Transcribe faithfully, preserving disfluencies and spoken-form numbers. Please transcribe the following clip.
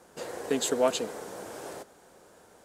Thanks for watching.